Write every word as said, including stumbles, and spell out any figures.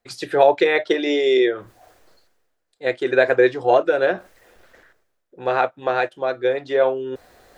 Steve Hawking é aquele... É aquele da cadeira de roda, né? O Mahatma Gandhi é um...